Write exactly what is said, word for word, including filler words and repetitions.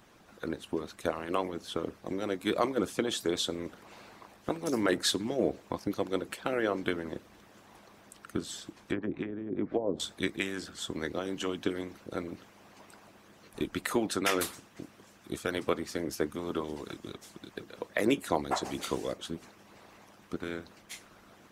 and it's worth carrying on with. So I'm going to get, I'm going to finish this, and I'm going to make some more. I think I'm going to carry on doing it, because it, it, it, it was, it is something I enjoy doing, and it'd be cool to know if, if anybody thinks they're good, or, or any comments would be cool, actually. But uh,